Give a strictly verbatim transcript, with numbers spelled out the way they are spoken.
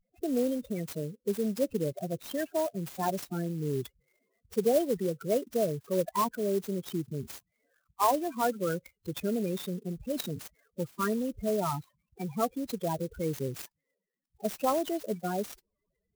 The moon in Cancer is indicative of a cheerful and satisfying mood. Today will be a great day full of accolades and achievements. All your hard work, determination, and patience will finally pay off and help you to gather praises. Astrologers advise